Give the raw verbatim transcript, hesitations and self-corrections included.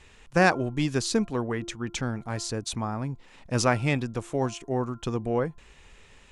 "That will be the simpler way to return," I said, smiling, as I handed the forged order to the boy.